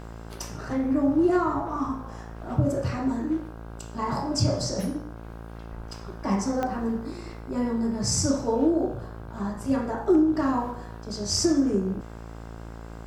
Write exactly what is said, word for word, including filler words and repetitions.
很荣耀啊，或者他们来呼求神，感受到他们要用那个死活物啊这样的恩膏，就是圣灵